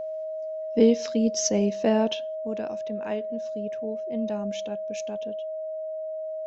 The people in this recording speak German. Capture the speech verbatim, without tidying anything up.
Wilfried Seyferth wurde auf dem Alten Friedhof in Darmstadt bestattet.